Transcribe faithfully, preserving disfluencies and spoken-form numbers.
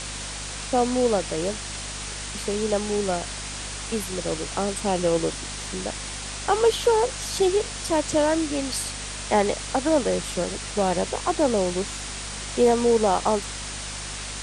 Şu an Muğla'dayım. İşte yine Muğla, İzmir olur, Antalya olur ikisinde. Ama şu an şehir çerçevem geniş. Yani Adana'da yaşıyorum bu arada. Adana olur. Yine Muğla, Antalya.